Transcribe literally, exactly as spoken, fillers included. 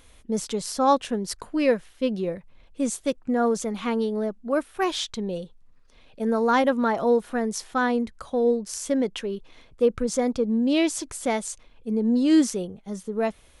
Mister Saltram's queer figure, his thick nose and hanging lip were fresh to me. In the light of my old friend's fine, cold symmetry, they presented mere success in amusing as the ref